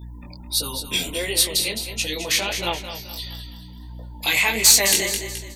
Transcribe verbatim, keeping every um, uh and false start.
So there it is once again. Show you one more shot. Now I haven't sanded